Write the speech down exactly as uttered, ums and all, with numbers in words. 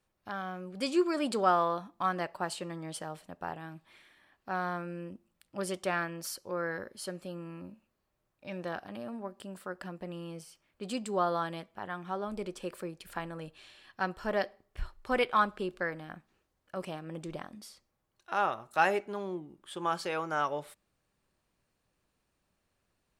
um, did you really dwell on that question on yourself na parang, um, was it dance or something in the, ano yung working for companies? Did you dwell on it? Parang how long did it take for you to finally um, put it, put it on paper na, okay, I'm gonna do dance? Ah, kahit nung sumasayaw na ako